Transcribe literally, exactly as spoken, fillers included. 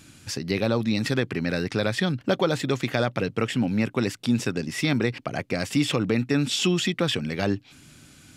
Se llega a la audiencia de primera declaración, la cual ha sido fijada para el próximo miércoles quince de diciembre para que así solventen su situación legal.